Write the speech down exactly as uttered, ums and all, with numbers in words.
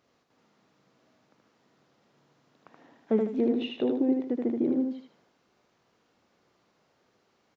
а сделать что будет это делать